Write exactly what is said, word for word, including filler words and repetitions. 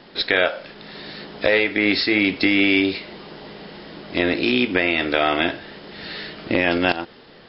It's got A, B, C, D, and E band on it, and uh,